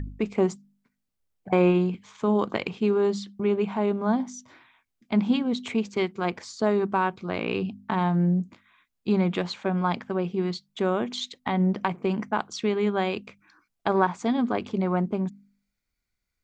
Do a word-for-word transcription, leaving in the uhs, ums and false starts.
because they thought that he was really homeless, and he was treated like so badly, um, you know, just from like the way he was judged. And I think that's really like a lesson of like, you know, when things